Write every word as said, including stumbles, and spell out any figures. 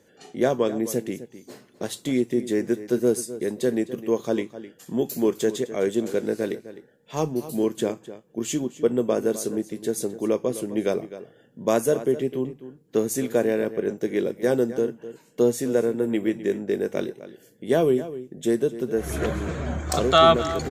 या मागणीसाठी आष्टी येथे जयदत्त धस यांच्या नेतृत्वाखाली मूक मोर्चाचे आयोजन करण्यात आले। हा मूक मोर्चा कृषी उत्पन्न बाजार समितीच्या संकुलापासून निघाला, बाजारपेठेतून तहसील कार्यालयापर्यंत गेला। त्यानंतर तहसीलदारांना निवेदन देण्यात आले। यावेळी जयदत्त धस यांनी